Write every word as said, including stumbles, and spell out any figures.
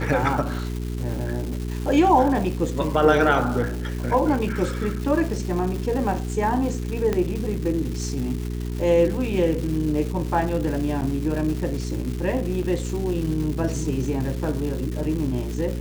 Ah, eh, io ho un amico scrittore, Balla grande. Ho un amico scrittore che si chiama Michele Marziani e scrive dei libri bellissimi. Eh, lui è, mh, è il compagno della mia migliore amica di sempre, vive su in Valsesia, in realtà lui è riminese,